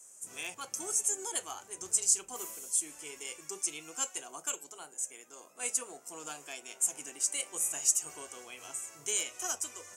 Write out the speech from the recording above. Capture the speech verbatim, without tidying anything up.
ですね。まあ当日になれば、ね、どっちにしろパドックの中継でどっちにいるのかっていうのは分かることなんですけれど、まあ一応もうこの段階で先取りしてお伝えしておこうと思います。で、ただちょっと